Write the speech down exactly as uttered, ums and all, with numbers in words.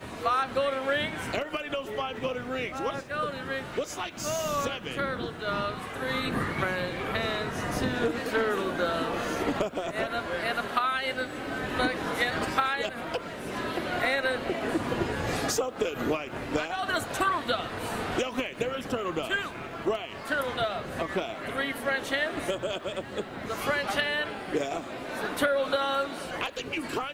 Five golden rings? Everybody knows five golden rings. Five what's, golden rings. What's like Four seven? Turtle doves, three red hens, two turtle doves, and a, and a pie and a, and a pie and a, and a... Something like that. I know there's turtle doves. Yeah, okay, there is turtle doves. Two. Right. Turtle doves. Okay. Three French hens. The French hen. Yeah. The turtle doves. I think you kind